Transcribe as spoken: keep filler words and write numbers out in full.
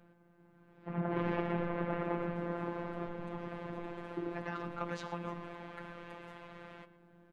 Natakot ka ba sa kulong?